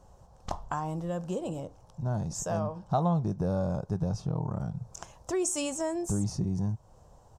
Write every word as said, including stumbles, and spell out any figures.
I ended up getting it. Nice. So, and how long did the did that show run? Three seasons. Three seasons.